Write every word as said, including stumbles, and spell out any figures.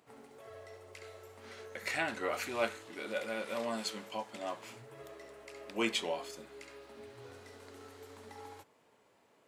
a kangaroo, I feel like that, that, that one has been popping up way too often.